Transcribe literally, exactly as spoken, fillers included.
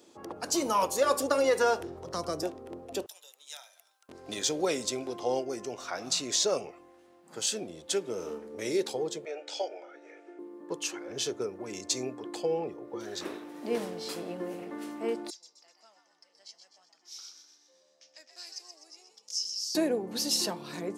啊，进哦，只要出趟夜车，我道感就就痛得很厉害啊。你是胃经不通，胃中寒气盛，可是你这个眉头这边痛啊，也不全是跟胃经不通有关系。你不是因为迄厝贷款有问题才想要搬动？哎，拜托，我已经几岁了，我不是小孩子。